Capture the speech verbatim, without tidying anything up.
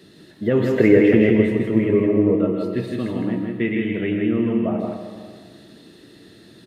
Gli austriaci ne costituirono uno dallo stesso nome per il regno lombardo.